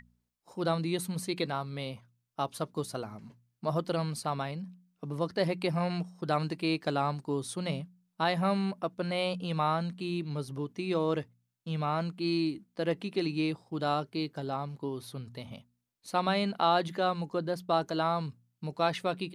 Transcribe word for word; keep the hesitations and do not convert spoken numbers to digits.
خداوند یسوع مسیح کے نام میں آپ سب کو سلام۔ محترم سامعین، اب وقت ہے کہ ہم خداوند کے کلام کو سنیں۔ آئے ہم اپنے ایمان کی مضبوطی اور ایمان کی ترقی کے لیے خدا کے کلام کو سنتے ہیں۔ سامعین، آج کا مقدس پاک کلام مکاشفہ کی